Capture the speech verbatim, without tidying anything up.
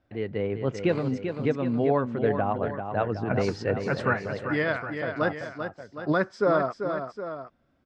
idea, Dave. Let's give them, give them, give them more for their dollar. That was what Dave said. That's right. That's right. Yeah, yeah. Let's let's let's uh let's uh.